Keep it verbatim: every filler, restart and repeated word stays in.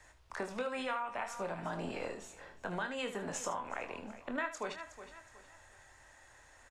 Because really, y'all, that's where the money is. The money is in the songwriting. And that's where